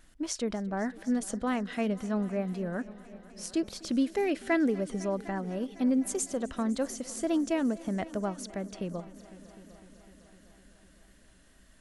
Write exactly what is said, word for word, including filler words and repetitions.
Mister Dunbar, from the sublime height of his own grandeur, stooped to be very friendly with his old valet, and insisted upon Joseph sitting down with him at the well-spread table.